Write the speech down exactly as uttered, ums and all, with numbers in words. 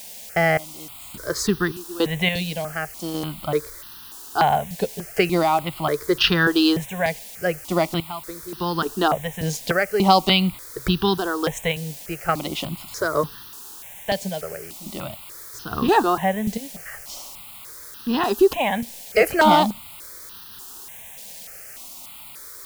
and it's a super easy way to do. You don't have to like uh, go figure out if like the charity is direct like directly helping people. Like, no, this is directly helping the people that are listing the accommodations. So that's another way you can do it. So yeah. Go ahead and do that. Yeah, if you can. If, if not. Can.